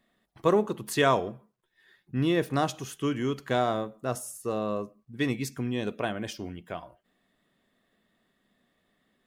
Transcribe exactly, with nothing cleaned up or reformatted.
Първо като цяло, ние в нашото студио, така, аз а, винаги искам ние да правим нещо уникално.